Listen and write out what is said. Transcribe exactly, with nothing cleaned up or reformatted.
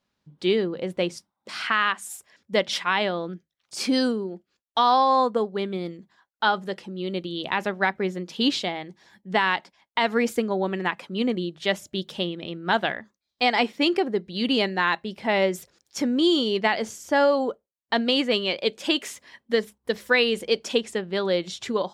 do is they pass the child to all the women of the community as a representation that every single woman in that community just became a mother. And I think of the beauty in that because to me, that is so amazing. It, it takes the the phrase, it takes a village to a